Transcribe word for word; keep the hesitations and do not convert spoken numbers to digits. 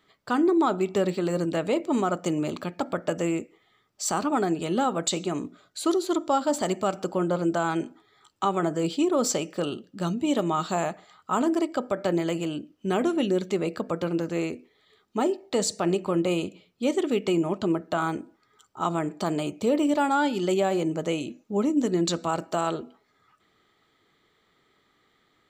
கண்ணம்மா வீட்டருகில் இருந்த வேப்ப மரத்தின் மேல் கட்டப்பட்டது. சரவணன் எல்லாவற்றையும் சுறுசுறுப்பாக சரிபார்த்து கொண்டிருந்தான். அவனது ஹீரோ சைக்கிள் கம்பீரமாக அலங்கரிக்கப்பட்ட நிலையில் நடுவில் நிறுத்தி வைக்கப்பட்டிருந்தது. மைக் டெஸ்ட் பண்ணிக்கொண்டே எதிர் வீட்டை நோட்டமிட்டான். அவன் தன்னை தேடுகிறானா இல்லையா என்பதை ஒளிந்து நின்று பார்த்தாள்.